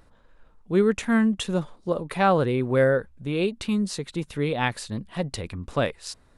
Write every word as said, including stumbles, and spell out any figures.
We returned to the locality where the eighteen sixty-three accident had taken place.